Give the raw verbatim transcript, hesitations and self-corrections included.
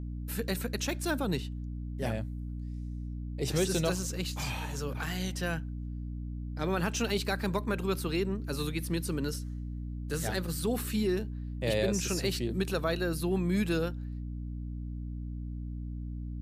Er, er checkt's einfach nicht. Ja. ja. Ich das möchte ist, noch. Das ist echt. Also, Alter. Aber man hat schon eigentlich gar keinen Bock mehr drüber zu reden. Also, so geht's mir zumindest. Das ja. ist einfach so viel. Ja, ich ja, bin schon echt so mittlerweile so müde.